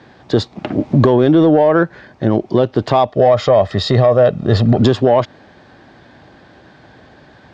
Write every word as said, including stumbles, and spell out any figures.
just go into the water and let the top wash off. You see how that is just washed?